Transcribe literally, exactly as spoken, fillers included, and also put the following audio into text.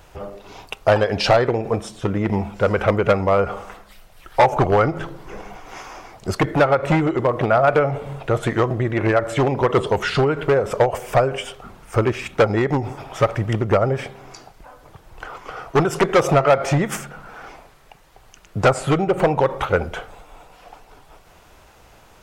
eine Entscheidung, uns zu lieben. Damit haben wir dann mal aufgeräumt. Es gibt Narrative über Gnade, dass sie irgendwie die Reaktion Gottes auf Schuld wäre, ist auch falsch, völlig daneben, sagt die Bibel gar nicht. Und es gibt das Narrativ, dass Sünde von Gott trennt.